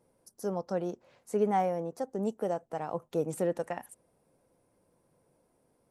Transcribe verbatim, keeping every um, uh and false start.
質も取りすぎないように、ちょっと肉だったら OK にするとか。